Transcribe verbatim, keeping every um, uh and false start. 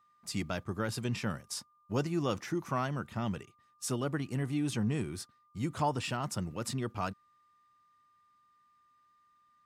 To you by Progressive Insurance. Whether you love true crime or comedy, celebrity interviews or news, you call the shots on what's in your pod.